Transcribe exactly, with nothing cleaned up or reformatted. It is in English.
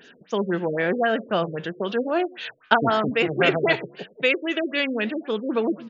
Soldier Boy. I like to call him Winter Soldier Boy. Um, basically, basically, they're doing Winter Soldier, but with